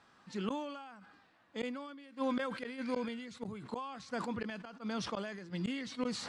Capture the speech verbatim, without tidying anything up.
Lula, em nome do meu querido ministro Rui Costa, cumprimentar também os colegas ministros,